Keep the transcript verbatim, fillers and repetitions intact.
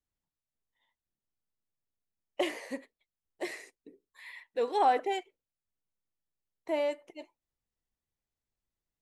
Đúng rồi, thế thế thế